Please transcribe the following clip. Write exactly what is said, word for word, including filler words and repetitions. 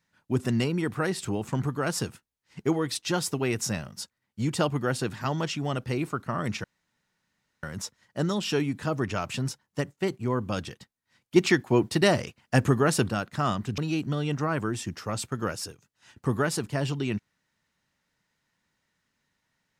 with the Name Your Price tool from Progressive. It works just the way it sounds. You tell Progressive how much you want to pay for car insurance, and they'll show you coverage options that fit your budget. Get your quote today at Progressive dot com to twenty-eight million drivers who trust Progressive. Progressive Casualty